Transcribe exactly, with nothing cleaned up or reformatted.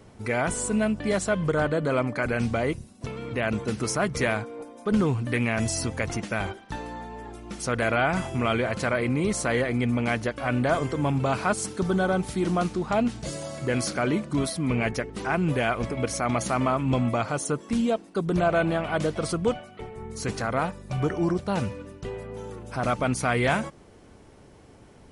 Gas senantiasa berada dalam keadaan baik dan tentu saja penuh dengan sukacita. Saudara, melalui acara ini saya ingin mengajak Anda untuk membahas kebenaran firman Tuhan dan sekaligus mengajak Anda untuk bersama-sama membahas setiap kebenaran yang ada tersebut secara berurutan. Harapan saya,